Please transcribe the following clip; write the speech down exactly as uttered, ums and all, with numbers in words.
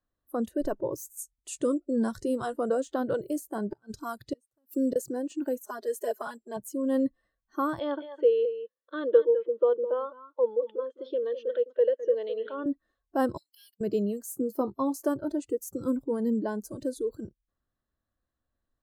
von Twitter-Posts, Stunden nachdem ein von Deutschland und Estland beantragtes Treffen des Menschenrechtsrates der Vereinten Nationen H R C einberufen worden war, um mutmaßliche Menschenrechtsverletzungen in Iran beim Umgang mit den jüngsten vom Ausland unterstützten Unruhen im Land zu untersuchen.